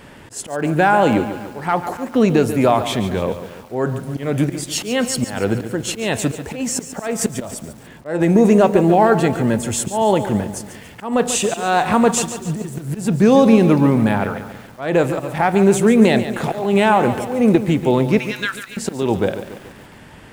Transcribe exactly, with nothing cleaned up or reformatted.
Starting value, or how quickly does the auction go? Or, you know, do these chance matter, the different chance, or the pace of price adjustment? Are they moving up in large increments or small increments? How much, uh, how much is the visibility in the room mattering, right? Of, of having this ring man calling out and pointing to people and getting in their face a little bit.